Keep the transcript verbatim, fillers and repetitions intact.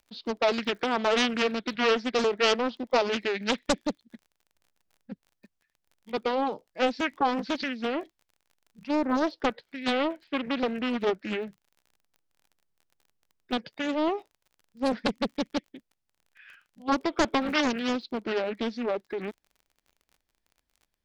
उसको काली कहते हैं, हमारे इंडिया में तो जो ऐसे कलर का है ना उसको काला ही कहेंगे। बताओ ऐसे कौन सी चीज है जो रोज कटती है फिर भी लंबी हो जाती है? कटती है वो वो तो खत्म भी होनी है उसको तो यार, कैसी बात करो।